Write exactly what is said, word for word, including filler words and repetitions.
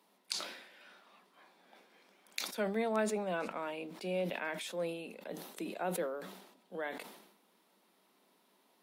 So I'm realizing that I did actually, uh, the other rec